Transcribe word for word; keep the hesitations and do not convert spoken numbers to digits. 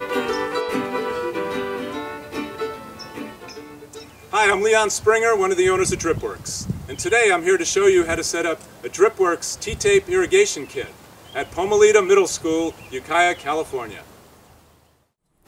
Hi, I'm Leon Springer, one of the owners of DripWorks. And today I'm here to show you how to set up a DripWorks T-tape irrigation kit at Pomalita Middle School, Ukiah, California.